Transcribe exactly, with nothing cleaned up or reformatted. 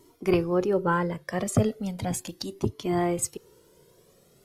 Gregorio va a la cárcel mientras que Kitty queda despierta.